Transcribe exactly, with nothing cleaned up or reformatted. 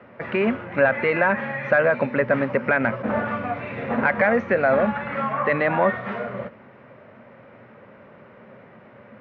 Que la tela salga completamente plana. Acá de este lado tenemos